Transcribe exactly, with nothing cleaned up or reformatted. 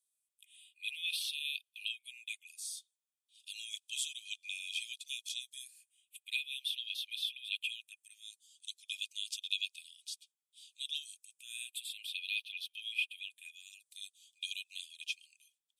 Jmenuje se Logan Douglas a můj pozoruhodný životní příběh v pravém slova smyslu začal teprve roku devatenáct set devatenáct. Nedlouho poté, co jsem se vrátil z bojišť Velké války do rodného Richmondu.